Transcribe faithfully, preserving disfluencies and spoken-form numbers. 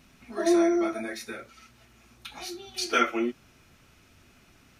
We're excited about the next step. Steph, when you